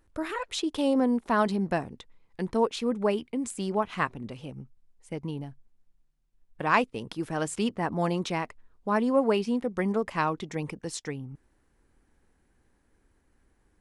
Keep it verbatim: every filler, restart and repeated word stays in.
"Perhaps she came and found him burnt, and thought she would wait and see what happened to him," said Nina. "But I think you fell asleep that morning, Jack, while you were waiting for Brindle Cow to drink at the stream."